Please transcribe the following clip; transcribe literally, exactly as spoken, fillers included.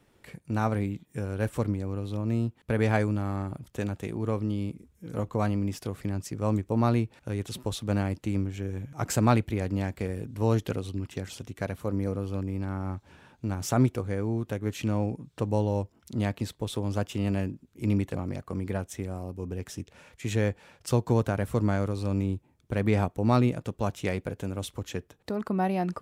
návrhy reformy eurozóny prebiehajú na, na tej úrovni rokovania ministrov financií veľmi pomaly. Je to spôsobené aj tým, že ak sa mali prijať nejaké dôležité rozhodnutia, čo sa týka reformy eurozóny na, na samitoch EÚ, tak väčšinou to bolo nejakým spôsobom zatienené inými témami ako migrácia alebo Brexit. Čiže celkovo tá reforma eurozóny prebieha pomaly a to platí aj pre ten rozpočet. Toľko Marián